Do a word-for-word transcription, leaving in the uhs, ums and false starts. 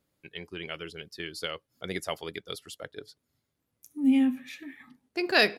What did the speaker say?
including others in it too. So I think it's helpful to get those perspectives. Yeah, for sure. I think a